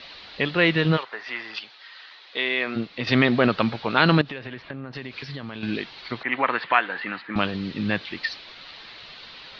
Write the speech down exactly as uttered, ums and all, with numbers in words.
El Rey del Norte, sí, sí, sí. Eh, ese me, bueno, tampoco, ah, no mentiras, él está en una serie que se llama, el, creo que El Guardaespaldas, si no estoy mal, en, en Netflix.